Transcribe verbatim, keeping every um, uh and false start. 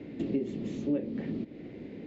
is slick.